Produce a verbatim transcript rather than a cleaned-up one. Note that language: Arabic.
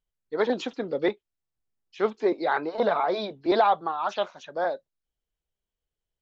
يا باشا انت شفت مبابي؟ شفت يعني ايه لعيب بيلعب مع عشر خشبات